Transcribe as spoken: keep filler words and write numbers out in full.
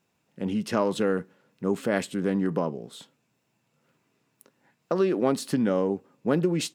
And he tells her, no faster than your bubbles. Elliot wants to know, when do we